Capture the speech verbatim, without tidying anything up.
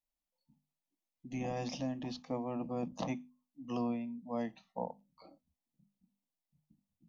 The island is covered by thick blowing white fog.